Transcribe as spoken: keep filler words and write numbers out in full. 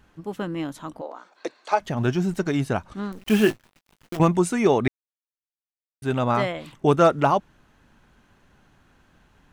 部分没有超过啊。欸、他讲的就是这个意思啦。嗯，就是我们不是有知道吗？对，我的老